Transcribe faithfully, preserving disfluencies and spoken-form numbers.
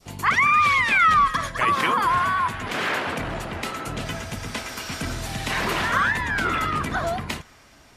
Kaixo?